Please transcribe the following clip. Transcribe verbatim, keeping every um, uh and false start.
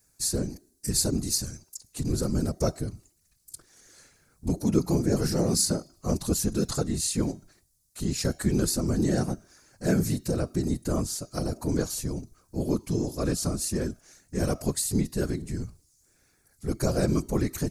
saint et samedi saint, qui nous amène à Pâques. Beaucoup de convergences entre ces deux traditions qui, chacune à sa manière, invitent à la pénitence, à la conversion, au retour à l'essentiel et à la proximité avec Dieu. Le carême pour les chrétiens